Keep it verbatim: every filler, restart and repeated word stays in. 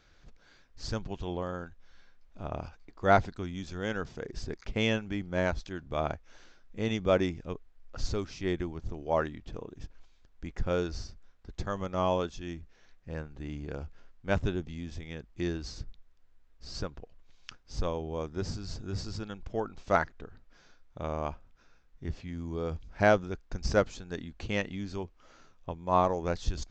simple to learn uh, graphical user interface that can be mastered by anybody associated with the water utilities, because the terminology and the uh, method of using it is simple. So uh, this is this is an important factor. Uh, if you uh, have the conception that you can't use a, a model, that's just